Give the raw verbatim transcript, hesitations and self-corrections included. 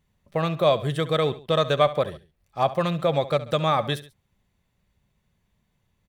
ଆପଣଙ୍କ ଅଭିଯୋଗର ଉତ୍ତର ଦେବା ପରେ ଆପଣଙ୍କ ମକଦ୍ଦମା ଆବିସ୍